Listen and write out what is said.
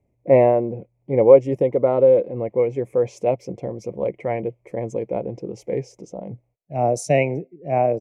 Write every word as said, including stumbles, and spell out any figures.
And, you know, what did you think about it? And like, what was your first steps in terms of like trying to translate that into the space design? Uh, saying, uh,